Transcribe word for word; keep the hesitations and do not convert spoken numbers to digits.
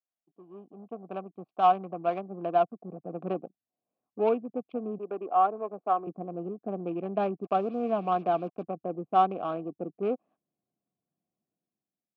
இன்று முதலமைச்சர் ஸ்டாலினிடம் வழங்க உள்ளதாக கூறப்படுகிறது. ஓய்வு பெற்ற நீதிபதி ஆறுமுகசாமி தலைமையில் கடந்த இரண்டாயிரத்தி பதினேழாம் ஆண்டு அமைக்கப்பட்ட விசாரணை ஆணையத்திற்கு